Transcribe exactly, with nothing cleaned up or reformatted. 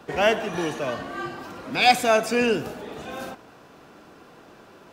Rigtig, Buster. Masser af tid.